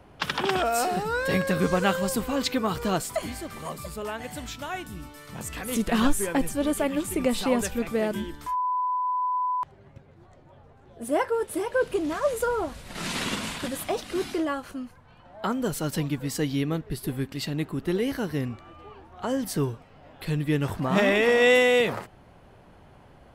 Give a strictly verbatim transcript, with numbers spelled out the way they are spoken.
Denk darüber nach, was du falsch gemacht hast. Wieso brauchst du so lange zum Schneiden? Was kann ich Sieht aus, dafür, als würde es ein lustiger Skiausflug werden. Gibt? Sehr gut, sehr gut, genau so. Du bist echt gut gelaufen. Anders als ein gewisser jemand bist du wirklich eine gute Lehrerin. Also, können wir noch mal... Hey!